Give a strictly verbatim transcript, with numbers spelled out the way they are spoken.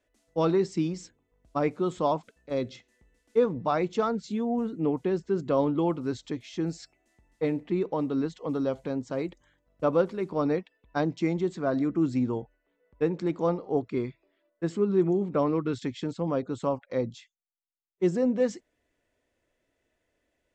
Policies, Microsoft Edge. If by chance you notice this download restrictions entry on the list on the left hand side, double click on it and change its value to zero. Then click on OK. This will remove download restrictions from Microsoft Edge. Isn't this